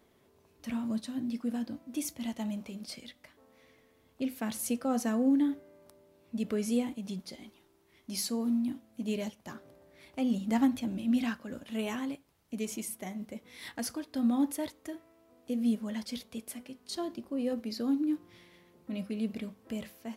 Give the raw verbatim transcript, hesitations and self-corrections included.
Trovo ciò di cui vado disperatamente in cerca. Il farsi cosa una di poesia e di genio, di sogno e di realtà. È lì, davanti a me, miracolo reale ed esistente. Ascolto Mozart e vivo la certezza che ciò di cui ho bisogno, un equilibrio perfetto